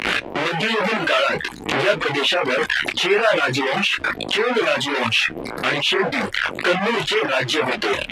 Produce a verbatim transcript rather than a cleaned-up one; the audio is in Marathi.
मध्ययुगीन काळात या प्रदेशावर चेरा राजवंश, चोल राजवंश आणि शेवटी कन्नूरचे राज्य होते.